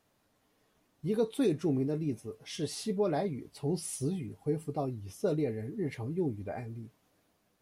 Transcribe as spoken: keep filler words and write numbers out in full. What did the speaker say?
一个最著名的例子是希伯来语从死语恢复到以色列人日常用语的案例。